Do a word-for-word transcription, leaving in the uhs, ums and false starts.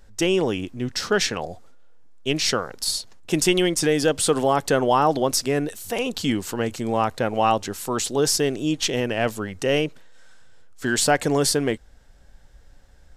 daily nutritional insurance. Continuing today's episode of Locked On Wild, once again, thank you for making Locked On Wild your first listen each and every day. For your second listen, make